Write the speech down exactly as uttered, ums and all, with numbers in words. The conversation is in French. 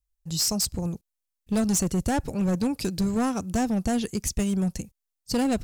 du sens pour nous. Lors de cette étape, on va donc devoir davantage expérimenter. Cela va